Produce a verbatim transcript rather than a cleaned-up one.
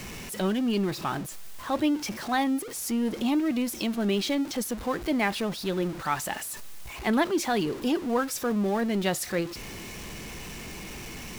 its own immune response, helping to cleanse, soothe, and reduce inflammation to support the natural healing process. And let me tell you, it works for more than just scraped